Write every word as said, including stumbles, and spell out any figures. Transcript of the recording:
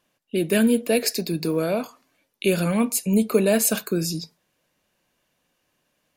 Les derniers textes de Doer éreintent Nicolas Sarkozy.